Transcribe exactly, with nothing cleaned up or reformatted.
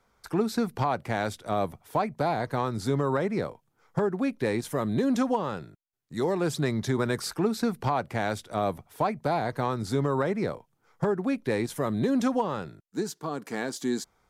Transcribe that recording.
Exclusive podcast of Fight Back on Zoomer Radio. Heard weekdays from noon to one. You're listening to an exclusive podcast of Fight Back on Zoomer Radio. Heard weekdays from noon to one. This podcast is